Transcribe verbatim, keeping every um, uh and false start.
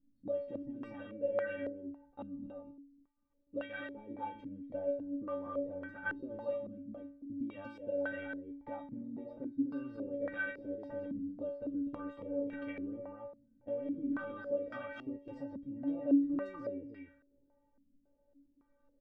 like just having them there. And um, um like I I got used that for a long time. I still like my my D S that I got from these Christmases, and like I got excited because it was like the first one to get a camera. And when it came out, I was like, oh shit, this has a camera. That's crazy.